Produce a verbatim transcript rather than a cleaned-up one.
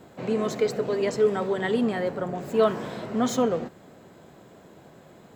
Vimos que esto podía ser una buena línea de promoción, no solo